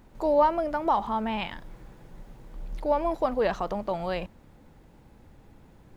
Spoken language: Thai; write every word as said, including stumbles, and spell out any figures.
กูว่ามึงต้องบอกพ่อแม่อะกูว่ามึงควรคุยกับเขาตรงๆเว้ย